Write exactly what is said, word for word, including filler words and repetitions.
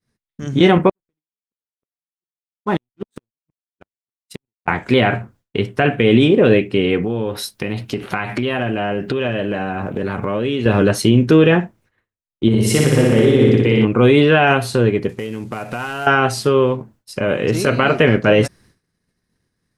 Y era un poco, bueno, taclear. Está el peligro de que vos tenés que taclear a la altura de, la- de las rodillas o la cintura. Y siempre está el peligro de que te peguen un rodillazo, de que te peguen un patadazo. O sea, esa parte Sí, me parece. totalmente.